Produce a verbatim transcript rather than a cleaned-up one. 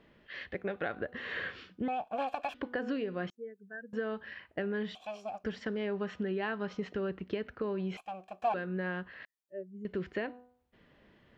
tak naprawdę. No, to też pokazuje właśnie, jak bardzo mężczyźni utożsamiają własne ja właśnie z tą etykietką i z tym tytułem na wizytówce.